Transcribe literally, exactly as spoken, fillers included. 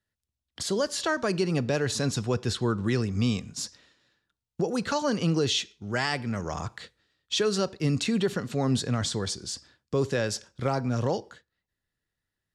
So let's start by getting a better sense of what this word really means. What we call in English Ragnarok shows up in two different forms in our sources, both as Ragnarok